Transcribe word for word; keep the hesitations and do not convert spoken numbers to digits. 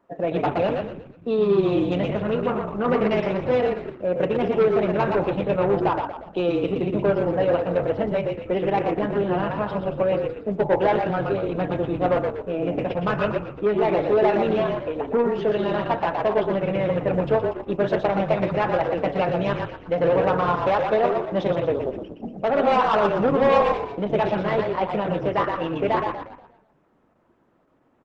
nuestra equipación. Y en este caso mismo no me terminé de convencer, eh, pretende así puede ser en blanco, que siempre me gusta que, que se utilice un color secundario bastante presente, pero es verdad que el blanco y el naranja son dos colores un poco claros, más que, más que utilizado eh, en este caso en Macron, y es verdad que el azul de la línea, el azul sobre el naranja tampoco se me termina de convencer mucho, y por eso para mí que mezclar las cartas de la línea, desde luego es la más fea, pero no sé cómo estoy con vosotros. Pasamos a Augsburgo, en este caso Nike ha hecho una camiseta entera